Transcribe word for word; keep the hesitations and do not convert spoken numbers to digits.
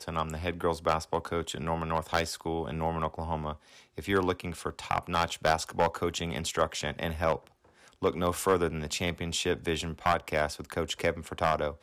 and I'm the head girls basketball coach at Norman North High School in Norman, Oklahoma. If you're looking for top-notch basketball coaching, instruction, and help, look no further than the Championship Vision podcast with Coach Kevin Furtado.